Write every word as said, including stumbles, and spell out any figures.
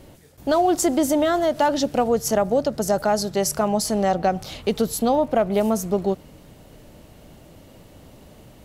На улице Безымянной также проводится работа по заказу ТСК Мосэнерго. И тут снова проблема с благоустройством.